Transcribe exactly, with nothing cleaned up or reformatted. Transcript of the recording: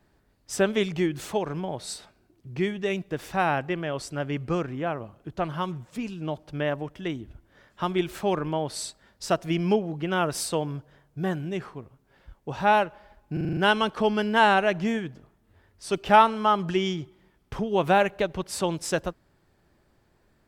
Sen vill Gud forma oss. Gud är inte färdig med oss när vi börjar, va? Utan han vill något med vårt liv. Han vill forma oss så att vi mognar som människor. Och här, när man kommer nära Gud, så kan man bli påverkad på ett sådant sätt att